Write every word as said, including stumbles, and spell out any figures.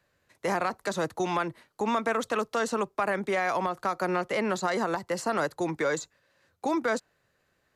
tehdä ratkaisua, että kumman, kumman perustelut olisi ollut parempia ja omalta kannalta en osaa ihan lähteä sanoa, että kumpi olisi, kumpi olisi